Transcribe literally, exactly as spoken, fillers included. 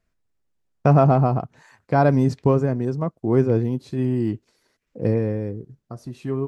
Cara, minha esposa é a mesma coisa. A gente é, assistiu